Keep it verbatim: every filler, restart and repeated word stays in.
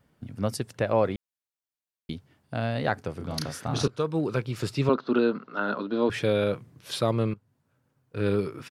W nocy w teorii. Jak to wygląda w Stanach? To był taki festiwal, który odbywał się w samym